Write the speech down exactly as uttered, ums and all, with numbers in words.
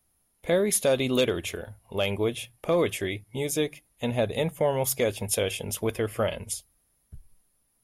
Perry studied literature, language, poetry, music, and had informal sketching sessions with her friends.